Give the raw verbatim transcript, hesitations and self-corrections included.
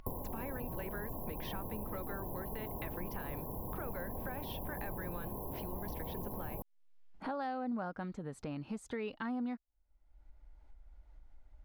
Inspiring flavors make shopping Kroger worth it every time. Kroger, fresh for everyone. Fuel restrictions apply. Hello and welcome to This Day in History. I am your